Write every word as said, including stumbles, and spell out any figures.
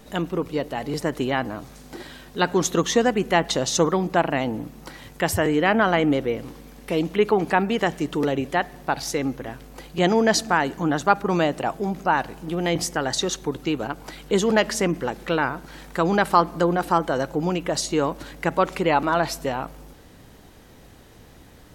en propietaris de Tiana. La construcció d'habitatges sobre un terreny que cediran a l'A M B, que implica un canvi de titularitat per sempre, i en un espai on es va prometre un parc i una instal·lació esportiva, és un exemple clar d'una falta de comunicació que pot crear malestar